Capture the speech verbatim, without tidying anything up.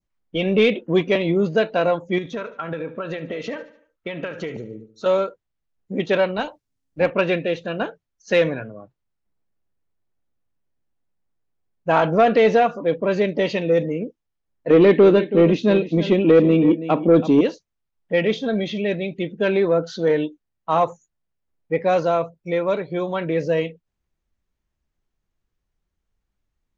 Indeed, we can use the term future and representation interchangeably. So, future and representation and same in The advantage of representation learning related to the traditional machine learning approach is traditional machine learning typically works well of because of clever human design